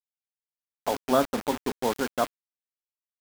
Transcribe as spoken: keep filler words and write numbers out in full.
El pla tampoc suposa cap